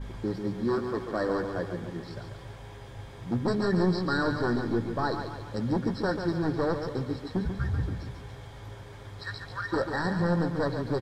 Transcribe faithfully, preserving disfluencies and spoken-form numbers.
is a year for prioritizing yourself. Begin your new smile journey with Bite, and you can start seeing results in just two weeks. Just order your at-home impression kit.